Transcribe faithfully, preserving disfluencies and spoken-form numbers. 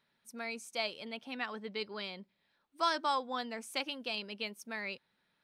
Murray State, and they came out with a big win. Volleyball won their second game against Murray.